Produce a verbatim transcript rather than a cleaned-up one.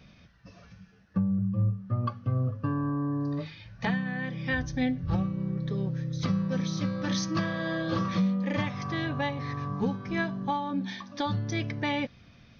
Daar gaat mijn auto super super snel, rechte weg, hoekje om, tot ik bij